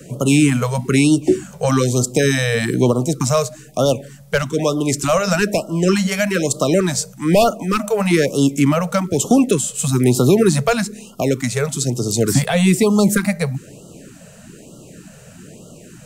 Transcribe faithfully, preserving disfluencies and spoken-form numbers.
P R I, el logo P R I o los este, gobernantes pasados. A ver, pero como administradores, la neta, no le llegan ni a los talones. Mar, Marco Bonilla y, y Maru Campos juntos, sus administraciones municipales, a lo que hicieron sus antecesores. Sí, ahí hice un mensaje que